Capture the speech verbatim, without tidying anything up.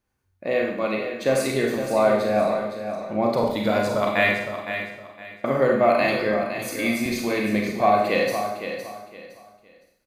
Hey everybody, Jesse here from Flyers Alley. I want to talk to you guys about Anchor. I've heard about Anchor. It's the easiest way to make a podcast.